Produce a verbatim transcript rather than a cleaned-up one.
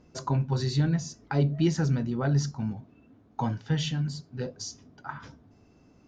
las composiciones hay piezas medievales como "Confessions" de St.